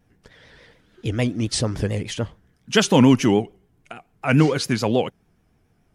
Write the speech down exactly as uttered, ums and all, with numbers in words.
He might need something extra. Just on Ojo, I noticed there's a lot of